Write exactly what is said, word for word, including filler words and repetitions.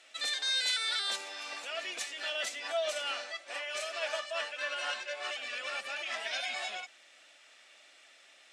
Bravissima la signora! E oramai fa parte della lanternina, è una famiglia, capisci?